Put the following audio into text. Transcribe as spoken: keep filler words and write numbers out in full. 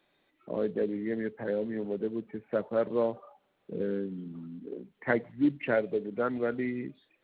آقای دبیری هم یه پیامی اومده بود که سفر را تکذیب کرده بودن ولی